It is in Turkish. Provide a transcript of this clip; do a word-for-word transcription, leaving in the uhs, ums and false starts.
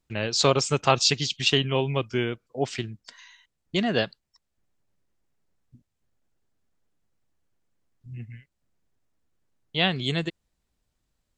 Yani sonrasında tartışacak hiçbir şeyin olmadığı o film. Yine de Hı hı. Yani yine de